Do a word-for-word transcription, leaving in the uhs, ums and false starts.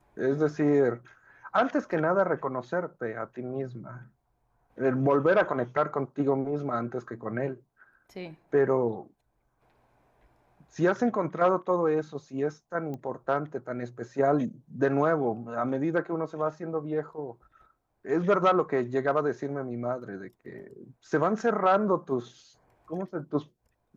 Es decir, antes que nada reconocerte a ti misma, el volver a conectar contigo misma antes que con él. Sí. Pero si has encontrado todo eso, si es tan importante, tan especial, de nuevo, a medida que uno se va haciendo viejo, es verdad lo que llegaba a decirme mi madre, de que se van cerrando tus, ¿cómo se, tus